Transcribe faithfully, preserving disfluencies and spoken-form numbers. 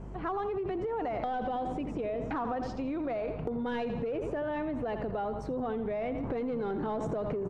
How long have you been doing it? Uh, about six years. How much do you make? My base salary is like about two hundred, depending on how stock is